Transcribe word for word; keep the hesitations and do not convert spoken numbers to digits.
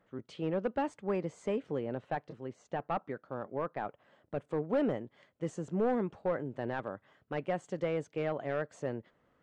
routine are the best way to safely and effectively step up your current workout. But for women, this is more important than ever. My guest today is Gail Erickson.